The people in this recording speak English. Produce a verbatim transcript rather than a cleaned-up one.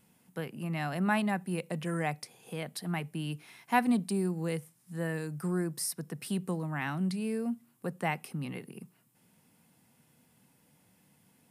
but, you know, it might not be a direct hit. It might be having to do with the groups, with the people around you, with that community.